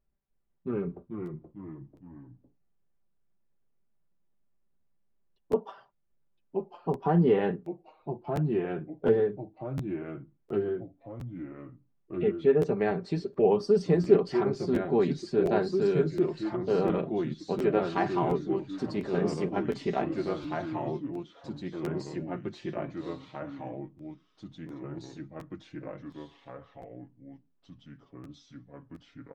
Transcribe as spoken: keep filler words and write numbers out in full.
嗯嗯嗯嗯，我攀我我攀岩，我我攀岩，呃我攀岩，呃，我攀岩，也呃，觉得怎么样？其实我之前是有也觉得尝试怎么样？其实过一次，我之前但是是有尝试呃，过一次，我觉得但是还好，我自己可能喜呃，欢不起来。我觉得还好，我自己可能喜欢不起来。我觉得还好，我自己可能喜欢不起来。觉得还好，我自己可能喜欢不起来。